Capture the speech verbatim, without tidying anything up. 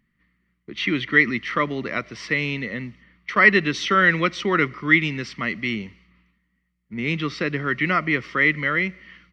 But she was greatly troubled at the saying and tried to discern what sort of greeting this might be. And the angel said to her, "Do not be afraid, Mary,